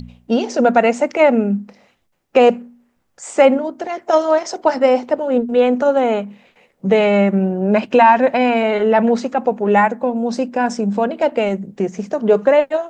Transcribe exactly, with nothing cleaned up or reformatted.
Y eso me parece que, que se nutre todo eso pues de este movimiento de, de mezclar eh, la música popular con música sinfónica que, te insisto, yo creo